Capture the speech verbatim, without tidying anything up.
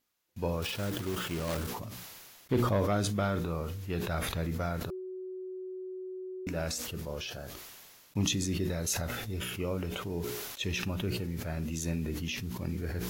باشد رو خیال کن. یه کاغذ بردار، یه دفتری بردار. است که باشد اون چیزی که در صفحه خیال تو چشماتو که میبندی زندگیش میکنی بهت